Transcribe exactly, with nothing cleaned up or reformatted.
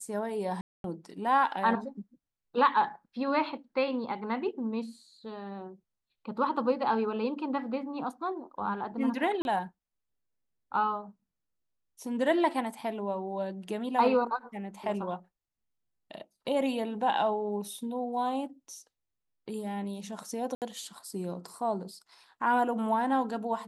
سوية هنود لا انا آه، ب... لا، في واحد تاني اجنبي، مش آه، كانت واحده بيضة قوي، ولا يمكن ده في ديزني اصلا، وعلى قد ما انا فاكره. سندريلا. اه سندريلا كانت حلوة وجميلة ايوه والبنت كانت ايوه صح. حلوة. اريل بقى وسنو وايت يعني شخصيات غير الشخصيات خالص. عملوا موانا وجابوا واحدة